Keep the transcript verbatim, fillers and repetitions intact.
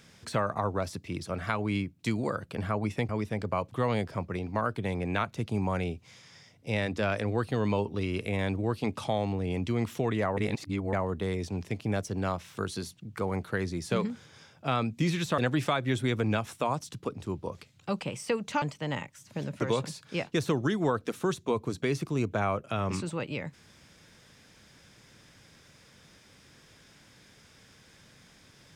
Our, our recipes on how we do work and how we think how we think about growing a company and marketing and not taking money and uh, and working remotely and working calmly and doing forty-hour days and thinking that's enough versus going crazy. So mm-hmm. um, these are just our, and every five years we have enough thoughts to put into a book. Okay, so talk to the next for the first the books. One. Yeah, yeah. So Rework, the first book was basically about. Um, this was what year?